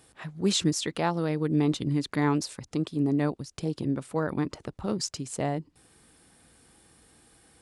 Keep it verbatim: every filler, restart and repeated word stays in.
I wish Mister Galloway would mention his grounds for thinking the note was taken before it went to the post, he said.